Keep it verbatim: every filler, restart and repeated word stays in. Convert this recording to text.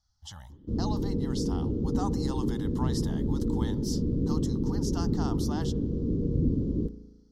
Elevate your style without the elevated price tag with Quince. Go to quince dot com slash